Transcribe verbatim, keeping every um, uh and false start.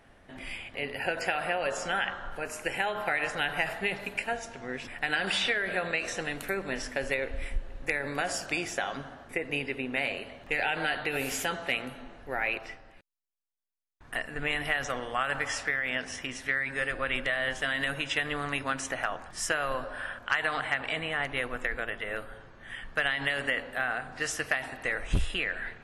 At Hotel Hell, it's not. What's the hell part is not having any customers. And I'm sure he'll make some improvements, because there, there must be some that need to be made. There, I'm not doing something right. Uh, the man has a lot of experience. He's very good at what he does, and I know he genuinely wants to help. So I don't have any idea what they're going to do, but I know that uh, just the fact that they're here